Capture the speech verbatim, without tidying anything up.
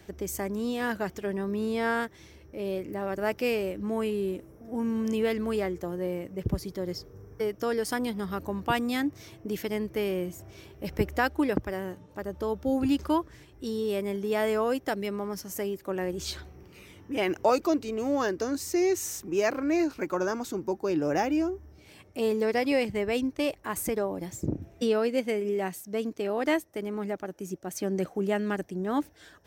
Artesanías, gastronomía, eh, la verdad que muy, un nivel muy alto de, de expositores. Eh, todos los años nos acompañan diferentes espectáculos para, para todo público y en el día de hoy también vamos a seguir con la grilla. Bien, hoy continúa entonces, viernes, recordamos un poco el horario. El horario es de veinte a cero horas y hoy desde las veinte horas tenemos la participación de Julián Martínov,